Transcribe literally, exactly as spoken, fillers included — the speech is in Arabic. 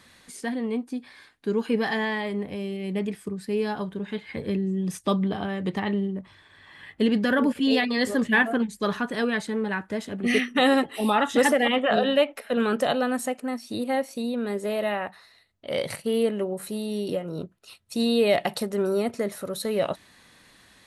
السهل ان انتي تروحي بقى آه، نادي الفروسية، او تروحي الح- الاسطبل آه، بتاع ال- اللي بيتدربوا فيه. اوكي. يعني انا لسه مش عارفة المصطلحات قوي عشان ما لعبتهاش قبل كده، وما اعرفش بص، حد انا عايزه اصلا. اقول لك في المنطقه اللي انا ساكنه فيها في مزارع آه، خيل، وفي يعني في اكاديميات للفروسيه اصلا.